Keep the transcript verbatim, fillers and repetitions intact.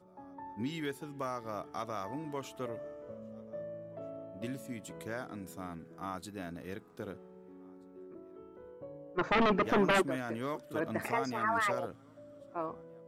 Mivesiz baga azabın boşdur. Dil süýjüke insan ajy däne erikdir. Yanlışmayan yoktur, insan yanlışar.